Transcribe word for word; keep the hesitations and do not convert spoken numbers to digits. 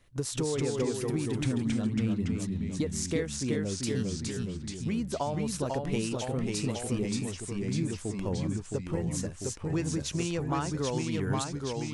The story of those three determined young maidens, yet scarcely in those teens, reads almost like a page from Tinixia's beautiful poem, The Princess, with which many of my girl readers